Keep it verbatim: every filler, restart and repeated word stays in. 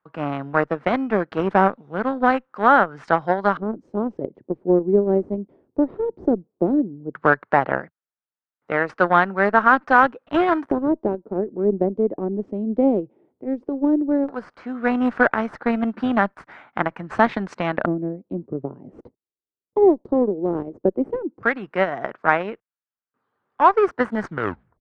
game where the vendor gave out little white gloves to hold a hot sausage before realizing perhaps a bun would work better. There's the one where the hot dog and the hot dog cart were invented on the same day. There's the one where it was too rainy for ice cream and peanuts, and a concession stand owner improvised. All total lies, but they sound pretty good, right? All these business moves